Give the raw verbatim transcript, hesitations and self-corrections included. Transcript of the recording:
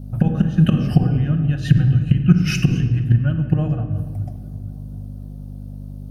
απόκριση των σχολείων για συμμετοχή τους στο συγκεκριμένο πρόγραμμα.